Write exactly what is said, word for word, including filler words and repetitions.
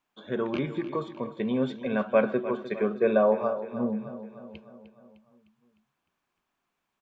Los jeroglíficos contenidos en la parte posterior de la hoja núm.